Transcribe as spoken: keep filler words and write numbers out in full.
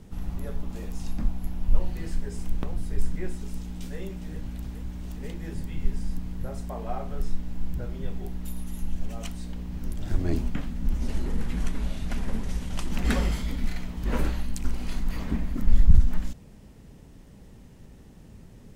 e a prudência. Não, te esqueça, não se esqueças, nem, de, nem desvies das palavras da minha boca. Palavra do Senhor. Amém.